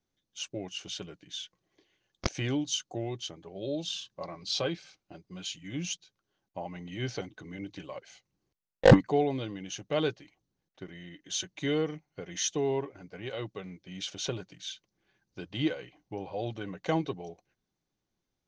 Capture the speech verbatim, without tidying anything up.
sports facilities. Fields, courts and halls are unsafe and misused, harming youth and community life. We call on the municipality to secure, restore and reopen these facilities. The D A will hold them accountable